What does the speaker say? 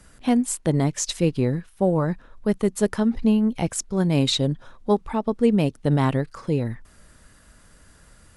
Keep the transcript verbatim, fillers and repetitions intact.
Hence, the next figure, four, with its accompanying explanation, will probably make the matter clear.